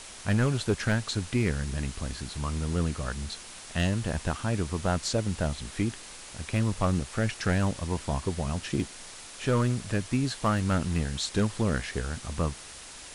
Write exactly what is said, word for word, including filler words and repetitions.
I noticed the tracks of deer in many places among the lily gardens, and at the height of about seven thousand feet, I came upon the fresh trail of a flock of wild sheep, showing that these fine mountaineers still flourish here above.